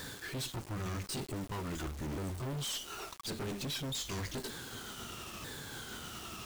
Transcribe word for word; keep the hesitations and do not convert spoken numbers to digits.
His popularity in public opinion polls, the politician started